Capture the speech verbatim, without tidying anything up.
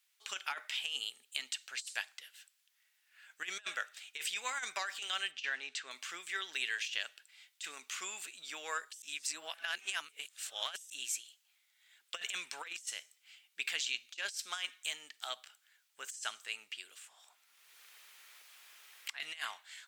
put our pain into perspective. Remember, if you are embarking on a journey to improve your leadership, to improve your easy, but embrace it, because you just might end up with something beautiful. And now,